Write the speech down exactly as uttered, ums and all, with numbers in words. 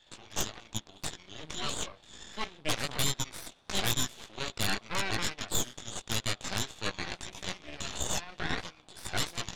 für diese Angebote möglich. Finden wir übrigens keine Vorgaben bezüglich der Dateiformate mehr möglich. Das heißt,